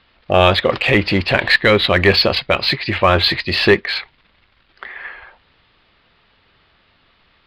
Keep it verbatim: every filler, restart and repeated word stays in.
Uh, it's got a K T tax code, so I guess that's about sixty-five, sixty-six.